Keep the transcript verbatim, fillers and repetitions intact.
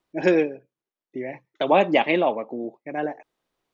เออ ดีไหม แต่ว่าอยากให้หล่อกว่ากู แค่นั้นแหละ